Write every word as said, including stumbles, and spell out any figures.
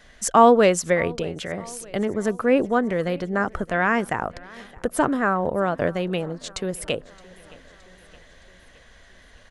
It's always very dangerous, and it was a great wonder they did not put their eyes out, but somehow or other they managed to escape.